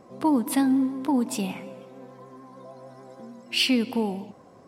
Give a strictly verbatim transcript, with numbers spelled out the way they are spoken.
不增不减。是故